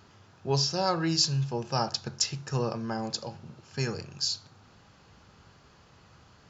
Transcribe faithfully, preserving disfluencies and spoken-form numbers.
Was there a reason for that particular amount of feelings?